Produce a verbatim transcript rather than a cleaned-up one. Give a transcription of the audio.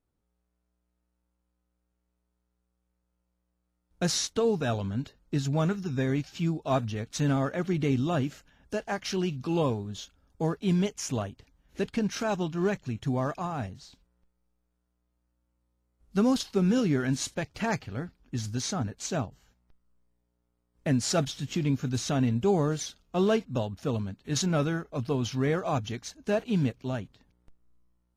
A stove element is one of the very few objects in our everyday life that actually glows or emits light that can travel directly to our eyes. The most familiar and spectacular is the sun itself. And substituting for the sun indoors, a light bulb filament is another of those rare objects that emit light.